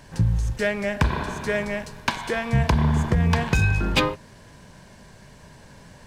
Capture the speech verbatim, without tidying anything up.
Skenge, skenge, skenge, skenge.